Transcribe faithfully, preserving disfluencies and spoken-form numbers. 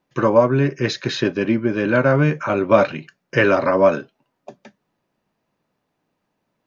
Probable es que se derive del árabe al-barri, el arrabal.